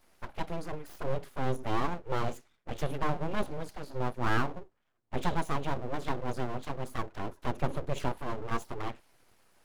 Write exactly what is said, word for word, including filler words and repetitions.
Até que não sou muito fãs dela, mas eu tinha ouvido algumas músicas do novo álbum. Eu tinha gostado de algumas, de algumas eu não tinha gostado tanto. Tanto que eu fui pro show falando, nossa, como é